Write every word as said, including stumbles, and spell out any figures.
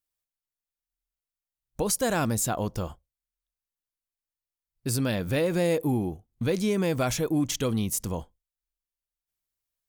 Postaráme sa o to. Sme vé vé ú. Vedieme vaše účtovníctvo.